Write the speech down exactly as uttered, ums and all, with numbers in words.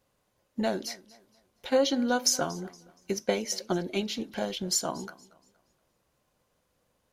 Note: Persian Love Song is based on an ancient Persian song.